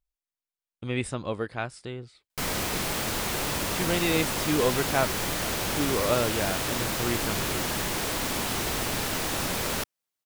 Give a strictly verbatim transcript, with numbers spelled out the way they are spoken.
Maybe some overcast days. Two rainy days, two overcast, two, uh, yeah, and then three sunny days.